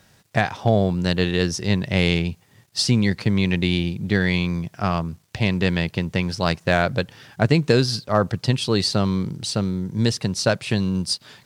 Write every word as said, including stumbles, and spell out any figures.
at home than it is in a senior community during um, pandemic and things like that. But I think those are potentially some some misconceptions